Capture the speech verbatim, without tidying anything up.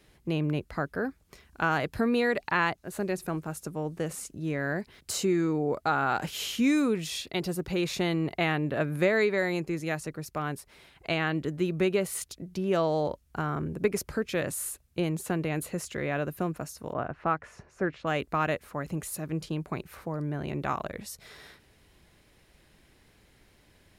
named Nate Parker. Uh, it premiered at the Sundance Film Festival this year to uh, huge anticipation and a very, very enthusiastic response. And the biggest deal, um, the biggest purchase in Sundance history out of the film festival. Uh, Fox Searchlight bought it for, I think, seventeen point four million dollars.